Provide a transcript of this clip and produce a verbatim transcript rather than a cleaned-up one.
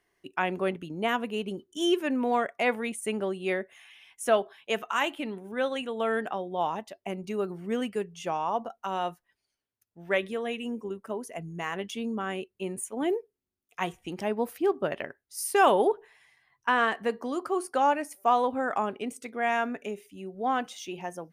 I'm going to be navigating even more every single year. So if I can really learn a lot and do a really good job of regulating glucose and managing my insulin, I think I will feel better. So uh, the Glucose Goddess, follow her on Instagram if you want. She has a